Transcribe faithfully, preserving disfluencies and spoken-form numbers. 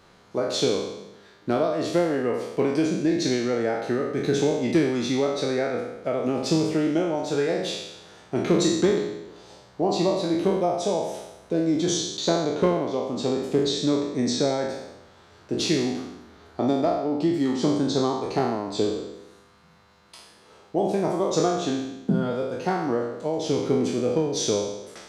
like so. Now that is very rough, but it doesn't need to be really accurate, because what you do is you actually add, a, I don't know, two or three mil onto the edge and cut it big. Once you've actually cut that off, then you just sand the corners off until it fits snug inside the tube, and then that will give you something to mount the camera onto. One thing I forgot to mention, uh, that the camera also comes with a hole saw.